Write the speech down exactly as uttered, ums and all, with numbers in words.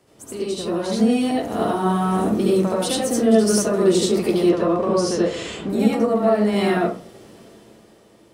Встречи важны, и пообщаться между собой, решить какие-то вопросы не глобальные,